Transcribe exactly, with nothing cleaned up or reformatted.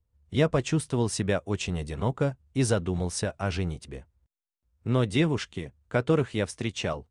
Я почувствовал себя очень одиноко и задумался о женитьбе. Но девушки, которых я встречал,